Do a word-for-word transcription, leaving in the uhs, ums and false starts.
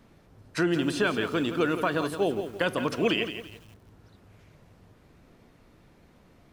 至于你们县委和你个人犯下的错误该怎么处理，